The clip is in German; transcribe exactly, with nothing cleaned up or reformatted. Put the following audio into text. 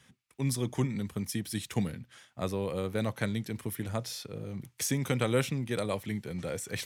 unsere Kunden im Prinzip sich tummeln. Also äh, wer noch kein LinkedIn-Profil hat, äh, Xing könnt ihr löschen, geht alle auf LinkedIn. Da ist echt